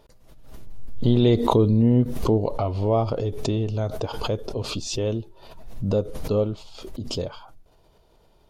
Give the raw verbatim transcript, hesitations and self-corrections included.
Il est connu pour avoir été l'interprète officiel d'Adolf Hitler.